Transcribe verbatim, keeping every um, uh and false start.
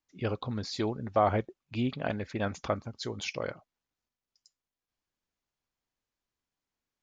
Ihre Kommission in Wahrheit gegen eine Finanztransaktionssteuer?